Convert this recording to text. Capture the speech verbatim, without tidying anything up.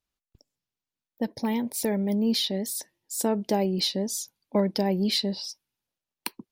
The plants are monoecious, subdioecious, or dioecious.